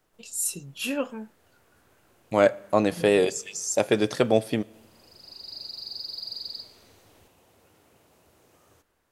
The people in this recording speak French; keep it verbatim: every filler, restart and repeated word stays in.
C'est dur, hein. Ouais, en effet, euh, c'est- ça fait de très bons films.